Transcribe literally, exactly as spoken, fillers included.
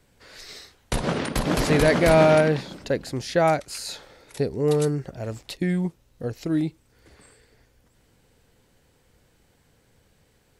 See that guy, take some shots, hit one out of two or three.